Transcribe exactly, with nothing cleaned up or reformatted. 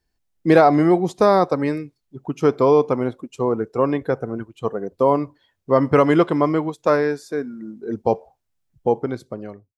Mira, a mí me gusta también, escucho de todo, también escucho electrónica, también escucho reggaetón, va- pero a mí lo que más me gusta es el, el pop, pop en español.